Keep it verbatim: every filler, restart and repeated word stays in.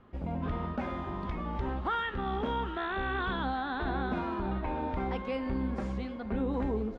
I'm a woman, I can sing the blues.